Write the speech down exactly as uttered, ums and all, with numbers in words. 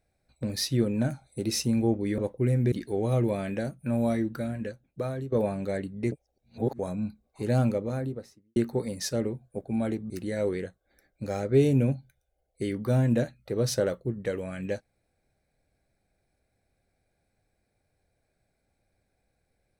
mu nsi yonna erisinga obuyo. Abakulembeze owa Rwanda n'owa Uganda baali bawangaalidde wamu era nga baali basibyeko ensalo okumala ebbanga eryawera, ng'abeeno e Uganda tebasala kudda Rwanda.